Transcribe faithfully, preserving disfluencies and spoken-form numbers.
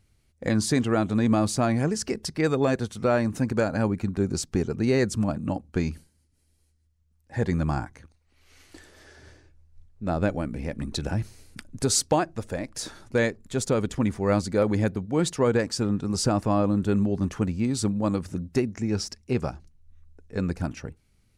and sent around an email saying, hey, let's get together later today and think about how we can do this better. The ads might not be hitting the mark. No, that won't be happening today. Despite the fact that just over twenty-four hours ago we had the worst road accident in the South Island in more than twenty years and one of the deadliest ever in the country.